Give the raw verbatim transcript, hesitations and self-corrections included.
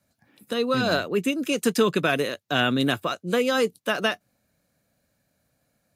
They were. You know. We didn't get to talk about it um, enough, but they, I, that that